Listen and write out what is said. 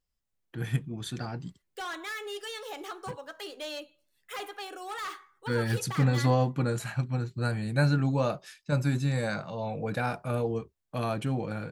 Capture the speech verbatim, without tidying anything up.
对，我是大底。ก่อนหน้านี้ก็ยังเห็นทำตัวปกติดีใครจะไปรู้ล่ะว่าเขา对，这不能คิดแบบนั้น说不能算不能不算原因，但是如果像最近，呃，我家呃我呃就我